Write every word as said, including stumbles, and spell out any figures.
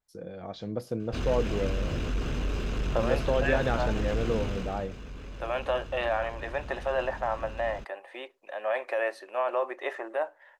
آه، عشان بس الناس تقعد و... طب الناس انت تقعد يعني شايف عشان يعني، يعملوا دعاية. طب انت يعني من الايفنت اللي فات اللي احنا عملناه كان فيه نوعين كراسي، النوع اللي هو بيتقفل ده